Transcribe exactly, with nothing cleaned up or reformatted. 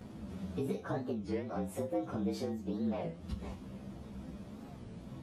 Is it contingent on certain conditions being met?